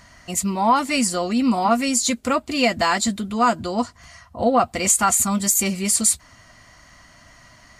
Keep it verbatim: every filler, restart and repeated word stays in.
móveis ou imóveis de propriedade do doador ou a prestação de serviços